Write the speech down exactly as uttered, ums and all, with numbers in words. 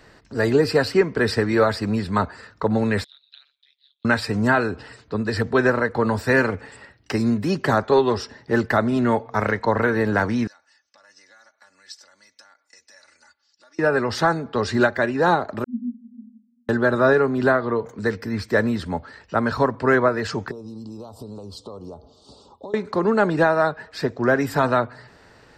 La Iglesia siempre se vio a sí misma como un estandarte, una señal donde se puede reconocer que indica a todos el camino a recorrer en la vida para llegar a nuestra meta eterna. La vida de los santos y la caridad, el verdadero milagro del cristianismo, la mejor prueba de su credibilidad en la historia. Hoy, con una mirada secularizada,